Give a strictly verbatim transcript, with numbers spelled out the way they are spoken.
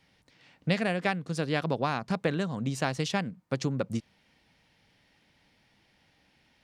ในขณะเดียวกันคุณสัตยาก็บอกว่าถ้าเป็นเรื่องของดีไซน์เซสชั่นประชุมแบบ